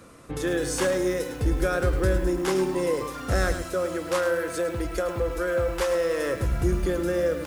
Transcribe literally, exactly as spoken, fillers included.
Just say it, you gotta really mean it. Act on your words and become a real man. You can live